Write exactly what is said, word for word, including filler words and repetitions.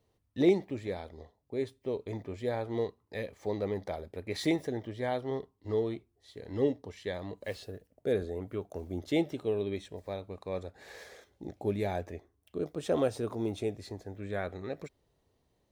L'entusiasmo, questo entusiasmo è fondamentale, perché senza l'entusiasmo noi non possiamo essere, per esempio, convincenti quando dovessimo fare qualcosa con gli altri. Come possiamo essere convincenti senza entusiasmo? Non è possibile.